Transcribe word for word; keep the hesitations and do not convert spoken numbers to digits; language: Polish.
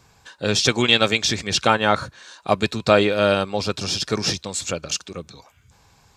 szczególnie na większych mieszkaniach, aby tutaj może troszeczkę ruszyć tą sprzedaż, która była.